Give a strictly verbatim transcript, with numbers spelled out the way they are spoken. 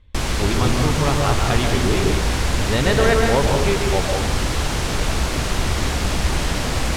অভিমানটোৰ পৰা হাত সাৰিবলৈ যেনেদৰে কৰ প্ৰকৃতি